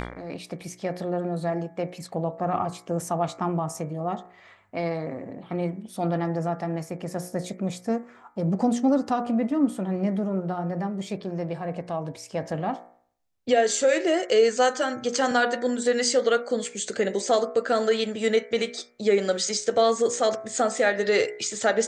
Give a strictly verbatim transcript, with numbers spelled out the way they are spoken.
E, işte psikiyatrların özellikle psikologlara açtığı savaştan bahsediyorlar. E, hani son dönemde zaten meslek yasası da çıkmıştı. E, bu konuşmaları takip ediyor musun? Hani ne durumda, neden bu şekilde bir hareket aldı psikiyatrlar? Ya şöyle e, zaten geçenlerde bunun üzerine şey olarak konuşmuştuk. Hani bu Sağlık Bakanlığı yeni bir yönetmelik yayınlamıştı. İşte bazı sağlık lisansiyerleri işte serbest